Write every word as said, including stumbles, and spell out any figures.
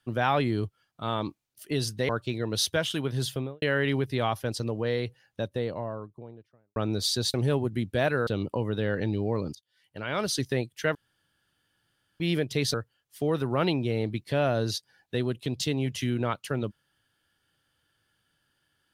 value um, is they Mark Ingram, especially with his familiarity with the offense and the way that they are going to try and run this system. Hill would be better over there in New Orleans. And I honestly think Trevor even Taser for the running game because they would continue to not turn the